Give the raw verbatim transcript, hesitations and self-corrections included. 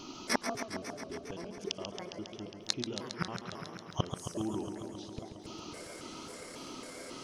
Killer Solo.